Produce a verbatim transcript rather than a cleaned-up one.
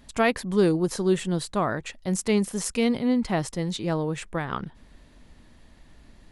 strikes blue with solution of starch, and stains the skin and intestines yellowish-brown.